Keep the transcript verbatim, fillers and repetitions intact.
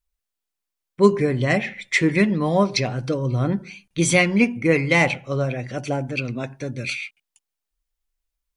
Bu göller çölün Moğolca adı olan "Gizemli Göller" olarak adlandırılmaktadır.